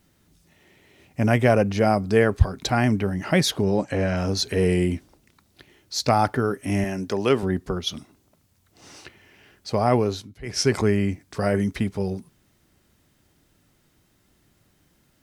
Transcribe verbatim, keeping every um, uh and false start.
And I got a job there part-time during high school as a stocker and delivery person. So I was basically driving people